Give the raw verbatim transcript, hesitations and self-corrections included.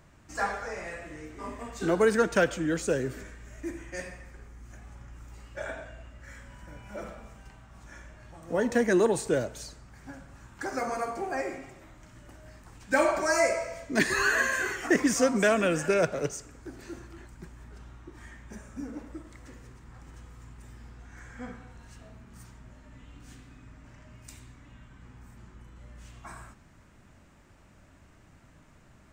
Stop that, Anthony. Nobody's going to touch you. You're safe. Why are you taking little steps? Because I want to play. Don't play. He's sitting down at his desk.